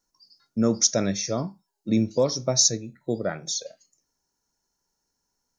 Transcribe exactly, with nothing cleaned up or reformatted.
No obstant això, l'impost va seguir cobrant-se.